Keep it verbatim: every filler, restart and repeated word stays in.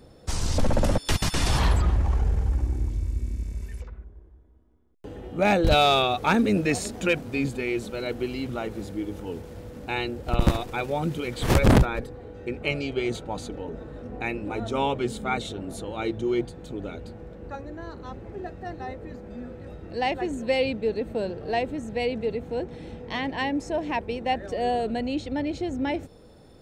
Well, uh, I'm in this trip these days where I believe life is beautiful, and uh, I want to express that in any ways possible. And my job is fashion, so I do it through that. Kangana, aapko bhi lagta hai life is beautiful? Life is very beautiful. Life is very beautiful, and I am so happy that uh, Manish Manish is my